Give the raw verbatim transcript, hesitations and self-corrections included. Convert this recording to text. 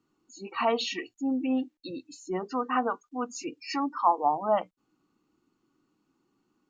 即开始兴兵以协助他的父亲声讨王位。